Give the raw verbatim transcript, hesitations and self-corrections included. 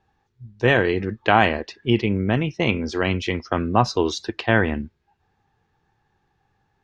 Varied diet, eating many things ranging from mussels to carrion.